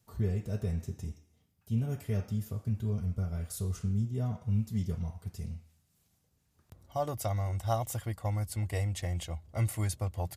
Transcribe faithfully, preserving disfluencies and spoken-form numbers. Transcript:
Create Identity, deiner Kreativagentur im Bereich Social Media und Videomarketing. Hallo zusammen und herzlich willkommen zum Game Changer, einem Fußball-Podcast.